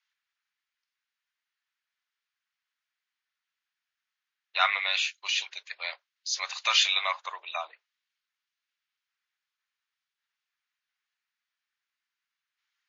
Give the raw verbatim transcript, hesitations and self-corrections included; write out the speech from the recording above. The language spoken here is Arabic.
يا عم ماشي، خش انت اتفاق بس ما تختارش اللي انا اختاره بالله عليك.